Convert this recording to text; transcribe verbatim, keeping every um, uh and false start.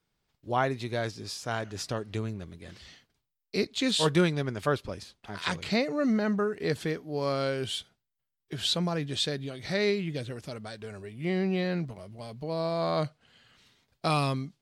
Why did you guys decide to start doing them again? It just or doing them in the first place. Actually. I can't remember if it was if somebody just said, like, "Hey, you guys ever thought about doing a reunion?" Blah blah blah. Um,